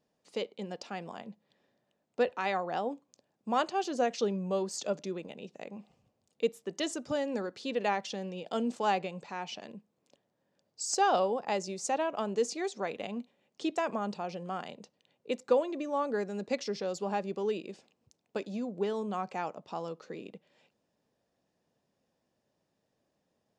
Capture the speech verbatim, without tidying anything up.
fit in the timeline. But I R L, montage is actually most of doing anything. It's the discipline, the repeated action, the unflagging passion. So, as you set out on this year's writing, keep that montage in mind. It's going to be longer than the picture shows will have you believe, but you will knock out Apollo Creed.